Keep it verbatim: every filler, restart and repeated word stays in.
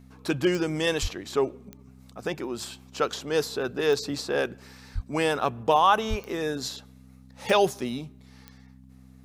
to do the ministry. So I think it was Chuck Smith said this. He said, when a body is healthy,